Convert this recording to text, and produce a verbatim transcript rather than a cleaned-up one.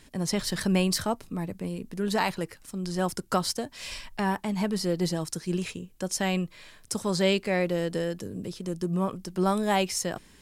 En dan zeggen ze gemeenschap, maar daarbij bedoelen ze eigenlijk van dezelfde kasten. Uh, en hebben ze dezelfde religie. Dat zijn toch wel zeker de, de, de, een beetje de, de, de belangrijkste